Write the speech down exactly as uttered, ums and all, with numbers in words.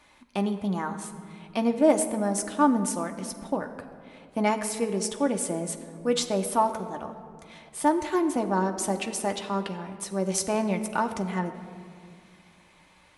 anything else, and of this the most common sort is pork. The next food is tortoises, which they salt a little. Sometimes they rob such or such hog yards, where the Spaniards often have